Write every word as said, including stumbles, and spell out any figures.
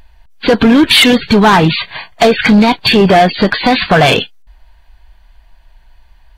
The Bluetooth device is connected successfully.